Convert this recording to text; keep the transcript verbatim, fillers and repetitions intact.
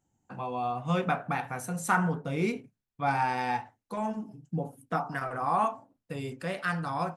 màu ờ, hơi bạc bạc và xanh xanh một tí, và có một tập nào đó thì cái anh đó